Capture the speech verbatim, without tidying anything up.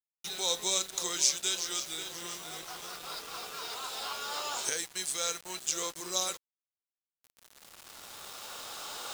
بابات کشته شده بود. هی میفرمون جبران